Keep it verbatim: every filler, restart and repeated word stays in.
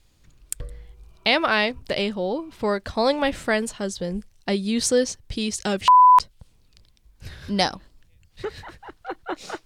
Am I the a-hole for calling my friend's husband a useless piece of shit? No.